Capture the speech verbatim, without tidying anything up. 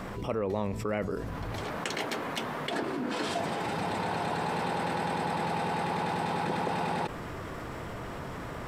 putter along forever.